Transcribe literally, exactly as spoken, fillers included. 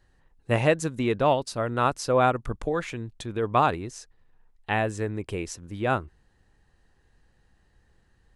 The heads of the adults are not so out of proportion to their bodies as in the case of the young.